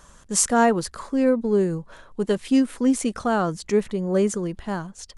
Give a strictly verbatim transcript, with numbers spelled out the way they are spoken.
The sky was clear blue, with a few fleecy clouds drifting lazily past.